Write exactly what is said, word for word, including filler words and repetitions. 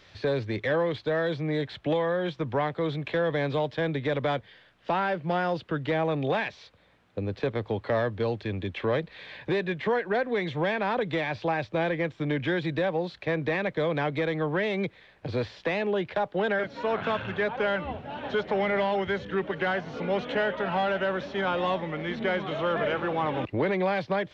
Says the Aerostars and the Explorers, the Broncos and Caravans all tend to get about five miles per gallon less than the typical car built in Detroit. The Detroit Red Wings ran out of gas last night against the New Jersey Devils. Ken Danico now getting a ring as a Stanley Cup winner. It's so tough to get there and just to win it all with this group of guys. It's the most character and heart I've ever seen. I love them, and these guys deserve it, every one of them. Winning last night